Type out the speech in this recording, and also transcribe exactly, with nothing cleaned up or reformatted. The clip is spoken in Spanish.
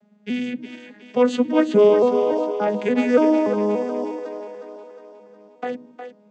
Y, por supuesto, al querido